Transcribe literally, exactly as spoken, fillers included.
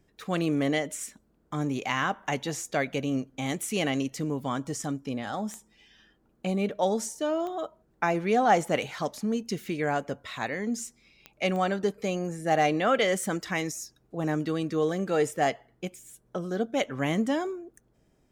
twenty minutes on the app, I just start getting antsy and I need to move on to something else. And it also, I realized that it helps me to figure out the patterns. And one of the things that I notice sometimes when I'm doing Duolingo is that it's a little bit random.